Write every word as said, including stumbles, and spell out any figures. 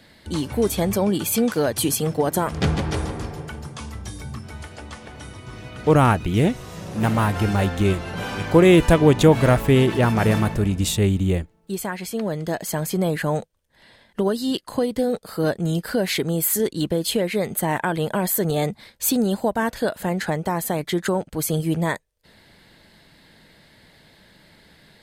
已故前总理辛格举行国葬。Ũrathiĩ na mangĩ maingĩ nĩ kũrĩ ĩtagwo geography ya marĩa matũrigicĩirie。以下是新闻的详细内容。罗伊、奎登和尼克·史密斯已被确认在二零二四年悉尼霍巴特帆船大赛之中不幸遇难。